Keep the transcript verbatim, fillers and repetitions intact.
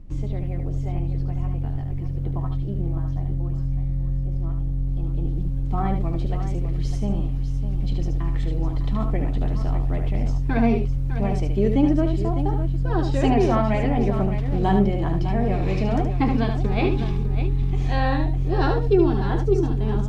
sister in here was saying she was quite happy about that because of the debauched evening last night. Her voice is not in, in fine form, and she'd like to save it for singing. And she doesn't actually want to talk very much about herself, right, Trace? Right. Do you want to say a few things about yourself, though? Well, sure. Singer-songwriter, and you're from London, Ontario originally? That's right. That's right. Uh, well, if you want to ask me something, I'll